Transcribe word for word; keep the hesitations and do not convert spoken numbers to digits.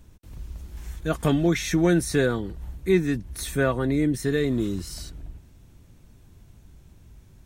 Aqemmuc s wansa i d-ttfaɣen yimeslayen-is.